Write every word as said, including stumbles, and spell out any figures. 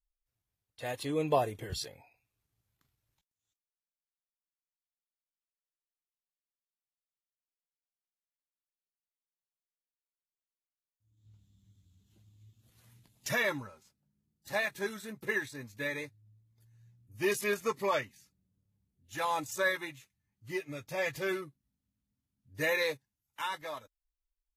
Tattoo and body piercing. Tamra's Tattoos and Piercings, Daddy. This is the place. John Savage getting a tattoo. Daddy, I got it.